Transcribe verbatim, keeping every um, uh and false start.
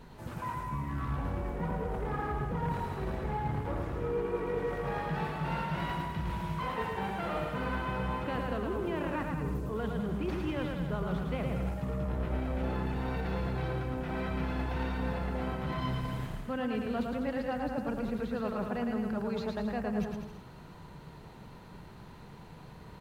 Catalunya Ràdio, les notícies de les deu. Bona nit. Les primeres dades de participació del referèndum que avui s'ha tancat a Moscou.